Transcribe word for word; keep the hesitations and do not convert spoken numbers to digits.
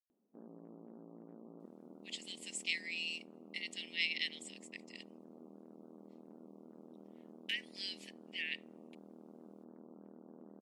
which is also scary in its own way and also expected. I love that